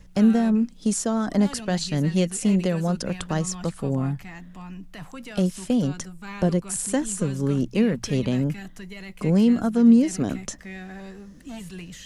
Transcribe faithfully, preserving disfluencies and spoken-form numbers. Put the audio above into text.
In them, he saw an expression he had seen there once or twice before, a faint but excessively irritating gleam of amusement.